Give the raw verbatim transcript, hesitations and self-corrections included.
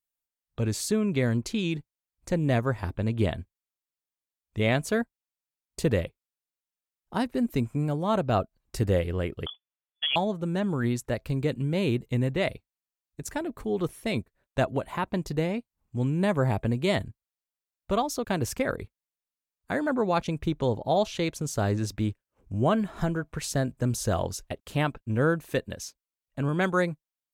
but is soon guaranteed to never happen again? The answer? Today. I've been thinking a lot about today lately. All of the memories that can get made in a day. It's kind of cool to think that what happened today will never happen again, but also kind of scary. I remember watching people of all shapes and sizes be one hundred percent themselves at Camp Nerd Fitness and remembering,